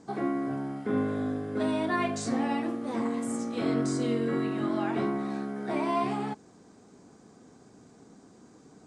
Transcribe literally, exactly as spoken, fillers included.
When I turn fast into your